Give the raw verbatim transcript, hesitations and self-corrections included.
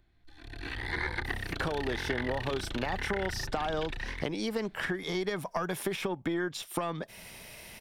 Coalition will host natural, styled, and even creative artificial beards from